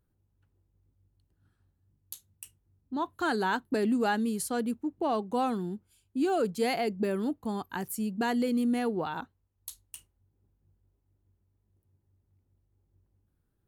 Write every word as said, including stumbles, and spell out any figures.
mọ́kànlá pẹ̀lú àmì ìṣòdípòpọ̀ ọgọ́rùn-ún yóò jẹ́ ẹgbẹ̀rún kan àti igba lé ní mẹ́wàá.